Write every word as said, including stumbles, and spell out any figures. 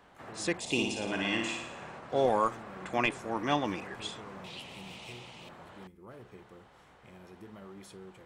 sixteenths of an inch, or twenty-four millimeters. To write a paper, and as I did my research, I